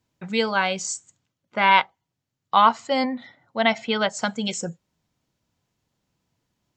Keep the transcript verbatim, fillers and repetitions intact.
I realized that often when I feel that something is a